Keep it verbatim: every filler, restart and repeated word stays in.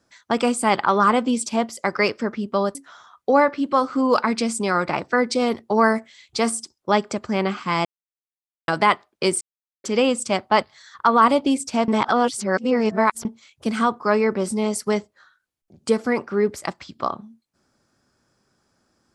Like I said, a lot of these tips are great for people with, or people who are just neurodivergent or just like to plan ahead. You know, that is today's tip, but a lot of these tips that can help grow your business with different groups of people.